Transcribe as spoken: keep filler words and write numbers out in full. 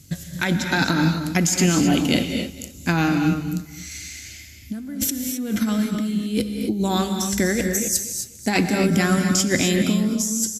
I, uh-uh, I just do not like it. Um, number three would probably be long skirts that go down to your ankles.